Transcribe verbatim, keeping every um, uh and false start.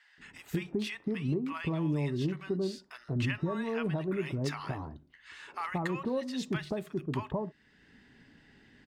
It featured me playing all the instruments and generally having a great time. I recorded it especially for the podcast.